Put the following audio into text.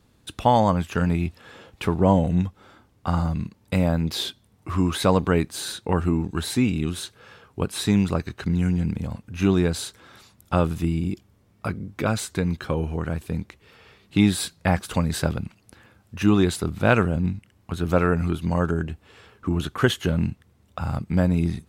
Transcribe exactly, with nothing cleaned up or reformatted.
Paul on his journey to Rome, um, and who celebrates or who receives what seems like a communion meal. Julius of the Augustan cohort, I think. He's Acts twenty-seven. Julius the veteran was a veteran who was martyred, who was a Christian uh, many